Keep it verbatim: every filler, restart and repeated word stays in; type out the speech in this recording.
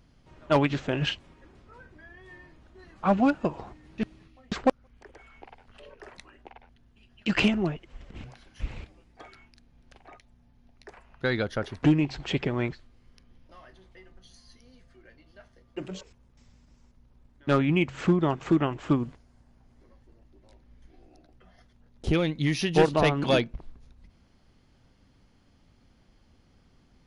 No, we just finished. I will. Just wait. You can wait. There you go, Chachi. Do need some chicken wings. No, I just ate a bunch of seafood. I need nothing. No, you need food on food on food. Keelan, you should just Hold take on. like